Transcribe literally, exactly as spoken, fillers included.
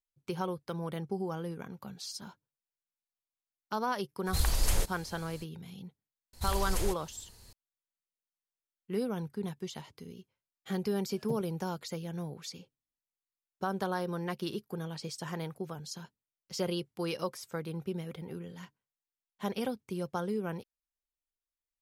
haluttomuuden puhua Lyran kanssa. Avaa ikkuna, Han sanoi viimein. Haluan ulos. Lyran kynä pysähtyi. Hän työnsi tuolin taakse ja nousi. Pantalaimon näki ikkunalasissa hänen kuvansa. Se riippui Oxfordin pimeyden yllä. Hän erotti jopa Lyran